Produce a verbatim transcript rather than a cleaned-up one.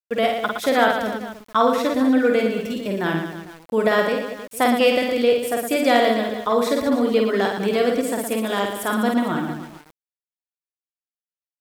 യുടെ അക്ഷരാർത്ഥം ഔഷധങ്ങളുടെ നിധി എന്നാണ്. കൂടാതെ സങ്കേതത്തിലെ സസ്യജാലങ്ങൾ ഔഷധമൂല്യമുള്ള നിരവധി സസ്യങ്ങളാൽ സമ്പന്നമാണ്.